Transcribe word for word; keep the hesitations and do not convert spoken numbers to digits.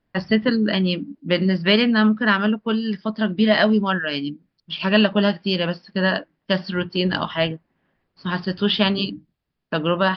حسيت ال... يعني بالنسبه لي ان انا ممكن اعمله كل فتره كبيره قوي مره، يعني مش حاجه اللي اكلها كتير، بس كده كسر روتين او حاجه. بس ما حسيتوش يعني تجربه